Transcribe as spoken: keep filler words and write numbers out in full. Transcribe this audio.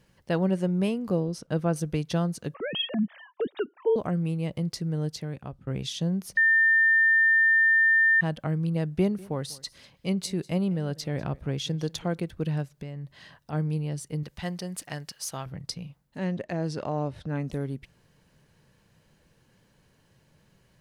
that one of the main goals of Azerbaijan's aggression was to pull Armenia into military operations. Had Armenia been forced into any military operation, the target would have been Armenia's independence and sovereignty. And as of nine thirty p.m.